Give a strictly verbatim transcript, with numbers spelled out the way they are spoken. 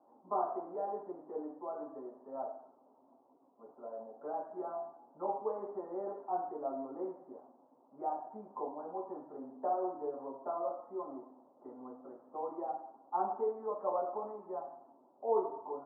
materiales e intelectuales de este acto. Nuestra democracia no puede ceder ante la violencia, y así como hemos enfrentado y derrotado acciones que en nuestra historia han querido acabar con ella, hoy con